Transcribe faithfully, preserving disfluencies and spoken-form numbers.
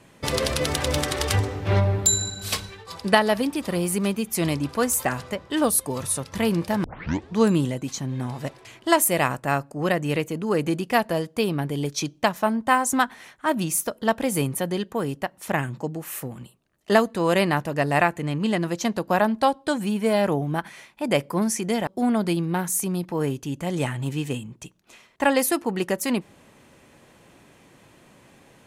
Dalla ventitreesima edizione di Poestate lo scorso trenta maggio duemiladiciannove. La serata a cura di Rete due dedicata al tema delle città fantasma ha visto la presenza del poeta Franco Buffoni. L'autore, nato a Gallarate nel millenovecentoquarantotto, vive a Roma ed è considerato uno dei massimi poeti italiani viventi. Tra le sue pubblicazioni